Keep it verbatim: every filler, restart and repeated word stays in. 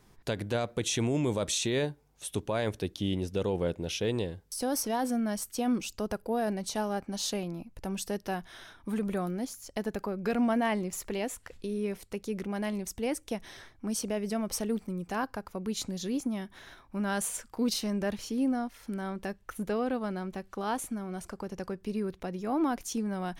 Тогда почему мы вообще вступаем в такие нездоровые отношения? Все связано с тем, что такое начало отношений, потому что это влюбленность, это такой гормональный всплеск, и в такие гормональные всплески мы себя ведем абсолютно не так, как в обычной жизни. У нас куча эндорфинов, нам так здорово, нам так классно, у нас какой-то такой период подъема активного,